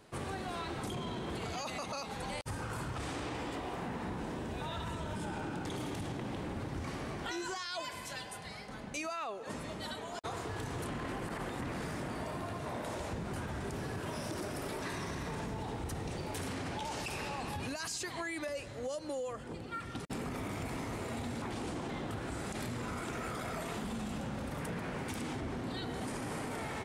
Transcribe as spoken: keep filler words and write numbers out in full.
He's out! You out? Last trip rebate, one more.